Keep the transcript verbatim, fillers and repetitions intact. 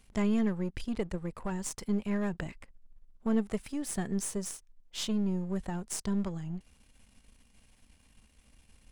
Diana repeated the request in Arabic, one of the few sentences she knew without stumbling.